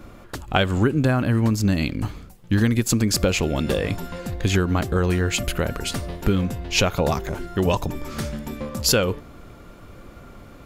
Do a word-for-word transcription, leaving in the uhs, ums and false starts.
I've written down everyone's name. You're gonna get something special one day because you're my earlier subscribers. Boom, shakalaka. You're welcome. So,